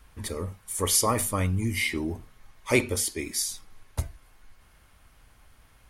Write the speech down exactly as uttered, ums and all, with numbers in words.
Presenter for sci-fi news show "Hypaspace".